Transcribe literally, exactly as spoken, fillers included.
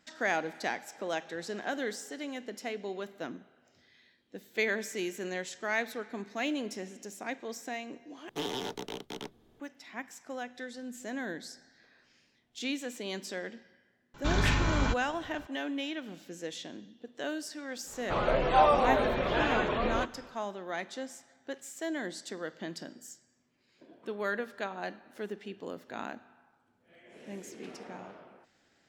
crowd of tax collectors and others sitting at the table with them. The Pharisees and their scribes were complaining to his disciples, saying, "What with tax collectors and sinners?" Jesus answered, "Those who are well have no need of a physician, but those who are sick. I have come not to call the righteous, but sinners to repentance." The word of God for the people of God. Thanks be to God.